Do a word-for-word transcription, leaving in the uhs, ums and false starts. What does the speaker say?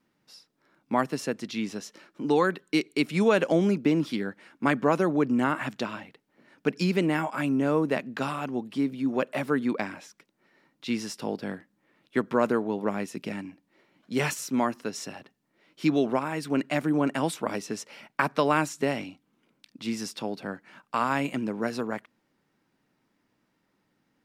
Martha said to Jesus, "Lord, if you had only been here, my brother would not have died. But even now I know that God will give you whatever you ask." Jesus told her, "Your brother will rise again." "Yes," Martha said, "he will rise when everyone else rises at the last day." Jesus told her, "I am the resurrection